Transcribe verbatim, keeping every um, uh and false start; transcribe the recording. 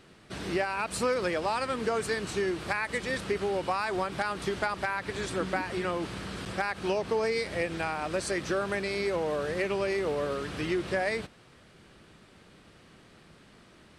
Yeah, absolutely. A lot of them goes into packages. People will buy one pound, two pound packages. They're you know packed locally in uh, let's say Germany or Italy or the U K.